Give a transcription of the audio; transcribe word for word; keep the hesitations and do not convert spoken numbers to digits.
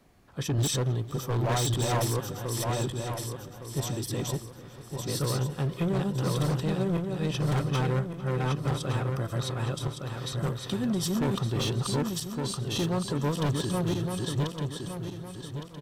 I shouldn't suddenly put her life to sorrow for her life to this should be stated. So an ignorant or whatever information about matter, her examples, I have a preference, I have a preference. Given these four conditions, she wants to vote on this.